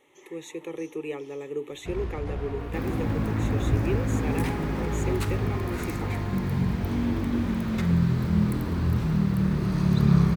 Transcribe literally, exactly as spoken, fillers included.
L'actuació territorial de l'Agrupació Local de Voluntaris de Protecció Civil serà el seu terme municipal.